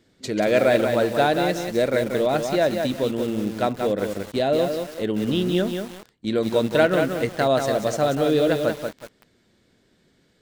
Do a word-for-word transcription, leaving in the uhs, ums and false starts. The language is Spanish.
La guerra de los Balcanes, guerra en Croacia, el tipo en un campo de refugiados, era un niño, y lo encontraron, estaba, se la pasaba nueve horas... Pa